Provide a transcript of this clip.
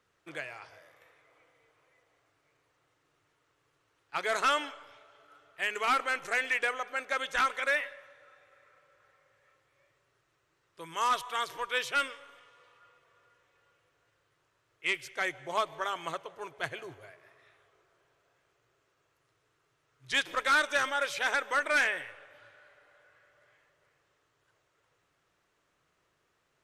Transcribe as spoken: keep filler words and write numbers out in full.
गया है। अगर हम एनवायरमेंट फ्रेंडली डेवलपमेंट का विचार करें तो मास ट्रांसपोर्टेशन एक का एक बहुत बड़ा महत्वपूर्ण पहलू है। जिस प्रकार से हमारे शहर बढ़ रहे हैं,